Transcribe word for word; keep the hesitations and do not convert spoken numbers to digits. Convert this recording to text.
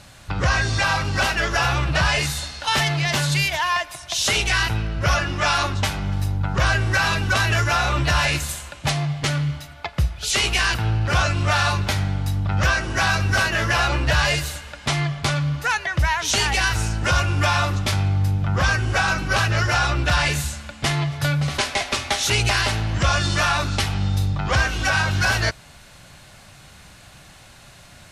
Run, round, run around ice. Oh, yes, she has. She got run, round, run, round, run around ice. She got run, round, run, round, run around ice. Run around she ice. Got run, round, run, round, run around ice. She got run, round, run, round, run around.